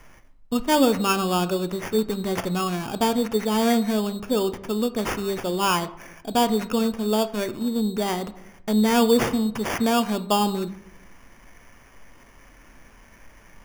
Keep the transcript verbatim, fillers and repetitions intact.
Othello's monologue with his sleeping Desdemona, about his desiring her when killed to look as she is alive, about his going to love her even dead, and now wishing to smell her balmy